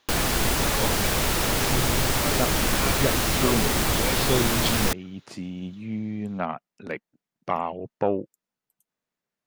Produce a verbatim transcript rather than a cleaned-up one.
人需你自於壓力爆煲